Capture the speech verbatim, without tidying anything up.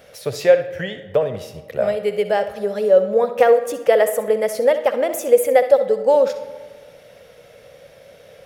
sociale, puis dans l'hémicycle. Oui, des débats a priori moins chaotiques qu'à l'Assemblée nationale, car même si les sénateurs de gauche